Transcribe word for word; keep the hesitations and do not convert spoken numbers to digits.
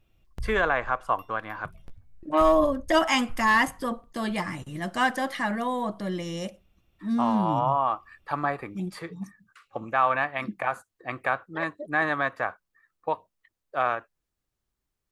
ชื่ออะไรครับสองตัวเนี้ยครับเจ้าเจ้าแองกัสตัวตัวใหญ่แล้วก็เจ้าทาโร่ตัวเล็กอือ๋อมทำไมถึงชื่อผมเดานะแองกัสแองกัสน่าน่าจะมาจากพวกเอ่อ